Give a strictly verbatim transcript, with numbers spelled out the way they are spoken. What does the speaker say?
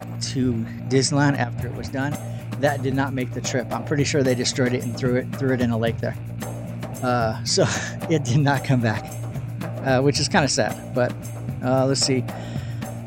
to Disneyland after it was done. That did not make the trip. I'm pretty sure they destroyed it and threw it threw it in a lake there. Uh, so it did not come back, uh, which is kind of sad. But uh, let's see.